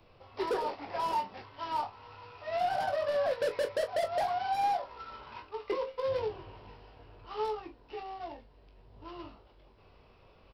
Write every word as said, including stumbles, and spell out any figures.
Oh, God. Oh.